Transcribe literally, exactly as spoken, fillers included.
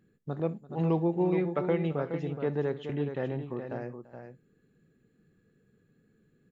मतलब उन लोगों को ये पकड़ नहीं पाते जिनके अंदर एक्चुअली एक टैलेंट होता है।